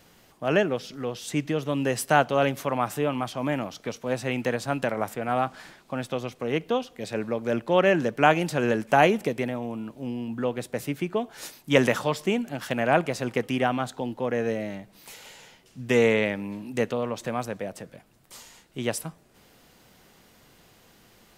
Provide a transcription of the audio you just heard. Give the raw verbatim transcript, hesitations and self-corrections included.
¿vale? Los, los sitios donde está toda la información, más o menos, que os puede ser interesante relacionada con estos dos proyectos, que es el blog del core, el de plugins, el del Tide, que tiene un, un blog específico, y el de hosting en general, que es el que tira más con core de, de, de todos los temas de P H P. Y ya está.